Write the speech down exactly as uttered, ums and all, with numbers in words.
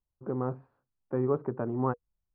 Lo que más te digo es que te animo a